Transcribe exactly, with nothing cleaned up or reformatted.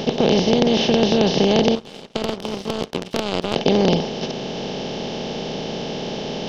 ariko izindi nshuro zose yari yaragize ibyara imwe.